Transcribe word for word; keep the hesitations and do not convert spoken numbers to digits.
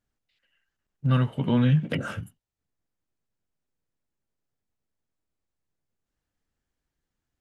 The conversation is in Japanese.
なるほどね。